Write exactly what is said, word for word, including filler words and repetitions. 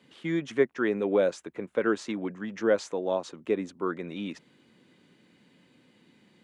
Huge victory in the West, the Confederacy would redress the loss of Gettysburg in the East.